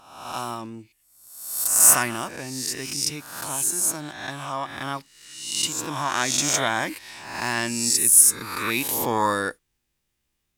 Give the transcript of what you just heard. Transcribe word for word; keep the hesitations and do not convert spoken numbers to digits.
um, sign up and they can take classes and, and how and I'll teach them how I do drag, and it's great for